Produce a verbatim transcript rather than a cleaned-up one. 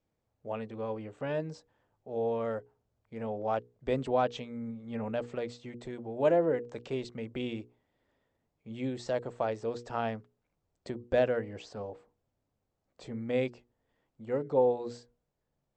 wanting to go out with your friends, or you know, watch binge watching, you know, Netflix, YouTube, or whatever the case may be, you sacrifice those time to better yourself, to make your goals